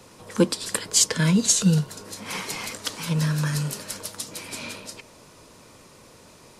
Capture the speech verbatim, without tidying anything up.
Ich wollte dich gerade streicheln, kleiner Mann.